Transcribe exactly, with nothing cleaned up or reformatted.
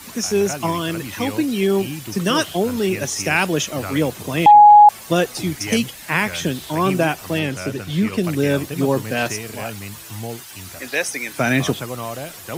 focuses on helping you to not only establish a real plan, but to take action on that plan so that you can live your best life. Investing in financial